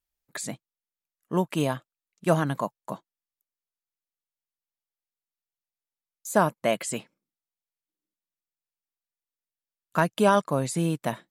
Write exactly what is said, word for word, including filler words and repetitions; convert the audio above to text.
Lukija Johanna Kokko. Saatteeksi. Kaikki alkoi siitä,